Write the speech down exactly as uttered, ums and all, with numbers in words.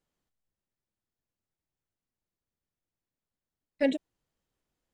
Könnte